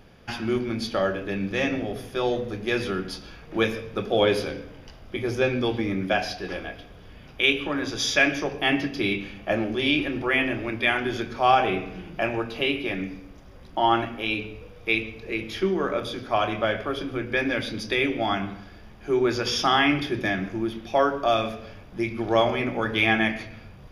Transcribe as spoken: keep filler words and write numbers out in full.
movement started, and then we'll fill the gizzards with the poison, because then they'll be invested in it. Acorn is a central entity, and Lee and Brandon went down to Zuccotti and were taken on a, a, a tour of Zuccotti by a person who had been there since day one, who was assigned to them, who was part of the growing organic